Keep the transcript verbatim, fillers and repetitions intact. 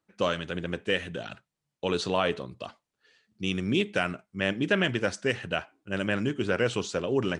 toiminta, mitä me tehdään, olisi laitonta, niin miten me, mitä meidän pitäisi tehdä näillä meidän nykyisillä resursseilla uudelleen